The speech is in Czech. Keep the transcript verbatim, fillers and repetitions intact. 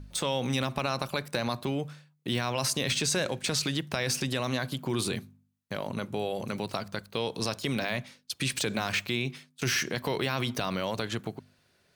co mě napadá takhle k tématu, já vlastně ještě se občas lidi ptají, jestli dělám nějaký kurzy, jo, nebo, nebo tak, tak to zatím ne, spíš přednášky, což jako já vítám, jo, takže pokud